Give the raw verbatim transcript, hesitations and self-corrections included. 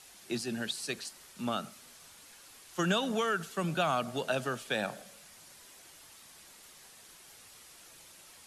is in her sixth month. For no word from God will ever fail.